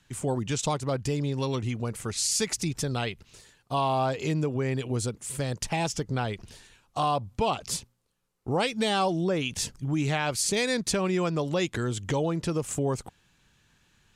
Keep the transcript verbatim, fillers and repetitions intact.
Before we just talked about Damian Lillard. He went for sixty tonight uh, in the win. It was a fantastic night. Uh, but right now, late, we have San Antonio and the Lakers going to the fourth.